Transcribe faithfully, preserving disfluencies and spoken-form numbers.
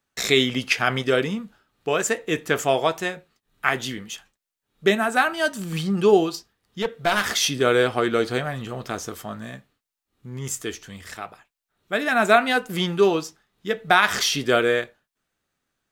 خیلی کمی داریم باعث اتفاقات عجیبی میشن. به نظر میاد ویندوز یه بخشی داره، هایلایت های من اینجا متاسفانه نیستش تو این خبر، ولی به نظر میاد ویندوز یه بخشی داره